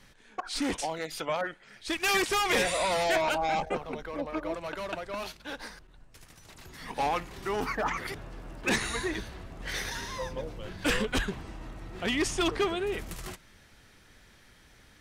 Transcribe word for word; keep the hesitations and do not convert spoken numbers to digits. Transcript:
Shit! Oh, yeah, survived! Shit, no, he saw me! Yeah. Oh, oh my god, oh my god, oh my god, oh my god! Oh no! Oh my god. Are you still coming in?